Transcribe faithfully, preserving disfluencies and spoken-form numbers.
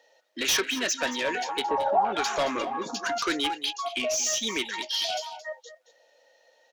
Les chopines espagnoles étaient souvent de forme beaucoup plus conique et symétrique.